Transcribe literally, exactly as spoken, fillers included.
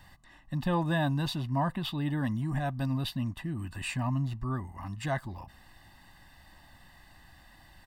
Until then, this is Marcus Leader, and you have been listening to The Shaman's Brew on Jackalope.